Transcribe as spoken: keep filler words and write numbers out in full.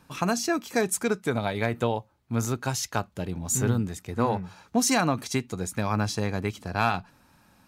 話し合う機会を作るっていうのが意外と難しかったりもするんですけど、うんうん、もしあのきちっとですねお話し合いができたら